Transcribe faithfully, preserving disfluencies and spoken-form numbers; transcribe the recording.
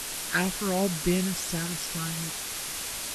After all, Ben is satisfying it.